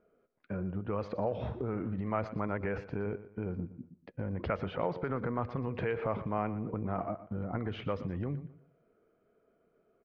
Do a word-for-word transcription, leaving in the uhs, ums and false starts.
Du, du hast auch, wie die meisten meiner Gäste, eine klassische Ausbildung gemacht zum Hotelfachmann und eine angeschlossene Jung